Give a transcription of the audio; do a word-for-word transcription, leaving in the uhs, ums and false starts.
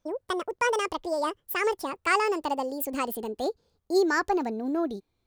ತನ್ನ ಉತ್ಪಾದನಾ ಪ್ರಕ್ರಿಯೆಯ ಸಾಮರ್ಥ್ಯ ಕಾಲಾನಂತರದಲ್ಲಿ ಸುಧಾರಿಸಿದಂತೆ ಈ ಮಾಪನವನ್ನು ನೋಡಿ.